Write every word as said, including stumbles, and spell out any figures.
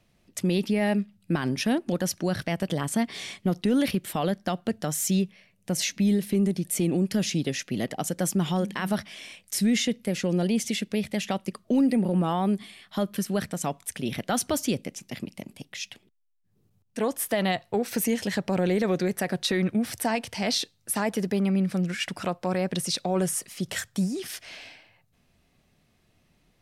die Medienmenschen, die das Buch werden lesen, natürlich in die Falle tappen, dass sie das Spiel finden, die zehn Unterschiede spielen. Also, dass man halt einfach zwischen der journalistischen Berichterstattung und dem Roman halt versucht, das abzugleichen. Das passiert jetzt natürlich mit dem Text. Trotz diesen offensichtlichen Parallelen, die du jetzt auch schön aufgezeigt hast, sagt ja Benjamin von Stuckrad-Barre, das ist alles fiktiv.